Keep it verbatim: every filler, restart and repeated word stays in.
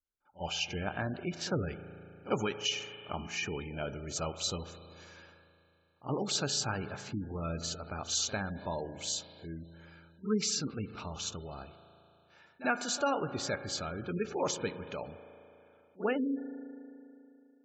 Austria and Italy, of which I'm sure you know the results of. I'll also say a few words about Stan Bowles, who recently passed away. Now, to start with this episode, and before I speak with Dom, when